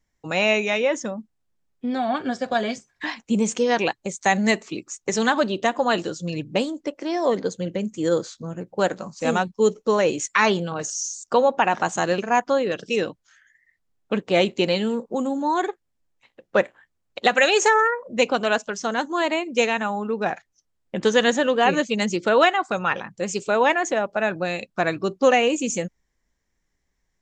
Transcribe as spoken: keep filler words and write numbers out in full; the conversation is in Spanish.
comedia y eso. No, no sé cuál es. Tienes que verla, está en Netflix. Es una joyita como del dos mil veinte, creo, o del dos mil veintidós, no recuerdo. Se llama Sí. Good Place. Ay, no, es como para pasar el rato divertido, porque ahí tienen un, un humor. Bueno, la premisa va de cuando las personas mueren, llegan a un lugar. Entonces en ese lugar Sí. definen si fue buena o fue mala. Entonces si fue buena, se va para el, buen- para el Good Place y si